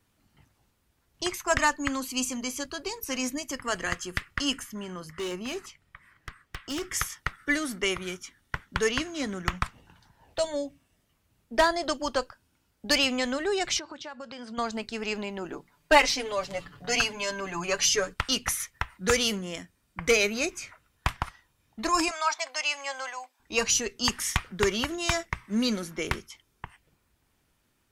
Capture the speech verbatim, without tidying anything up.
Х квадрат мінус вісімдесят один – це різниця квадратів. Х мінус дев'ять, х плюс дев'ять дорівнює нулю. Тому даний добуток дорівнює нулю, якщо хоча б один з множників рівний нулю. Перший множник дорівнює нулю, якщо х дорівнює дев'ять. Другий множник дорівнює нулю, якщо х дорівнює мінус дев'ять.